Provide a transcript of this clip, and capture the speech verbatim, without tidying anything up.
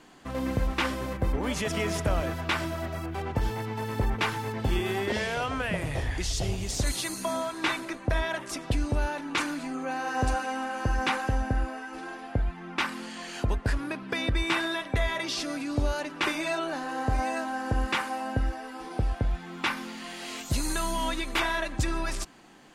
We just getting started. Yeah, man. You say you're searching for a nigga that'll take you out and do you right. Well, come here, baby, and let daddy show you what it feel like. You know all you gotta do is